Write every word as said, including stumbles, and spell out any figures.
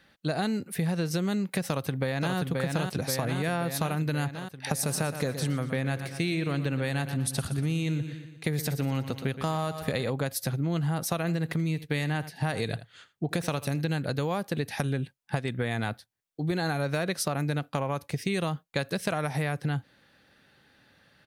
لأن في هذا الزمن كثرت البيانات وكثرت الإحصائيات، صار عندنا حساسات قاعدة تجمع بيانات كثير، وعندنا بيانات المستخدمين كيف يستخدمون التطبيقات، في أي أوقات يستخدمونها، صار عندنا كمية بيانات هائلة، وكثرت عندنا الأدوات اللي تحلل هذه البيانات، وبناء على ذلك صار عندنا قرارات كثيرة قاعدة تأثر على حياتنا.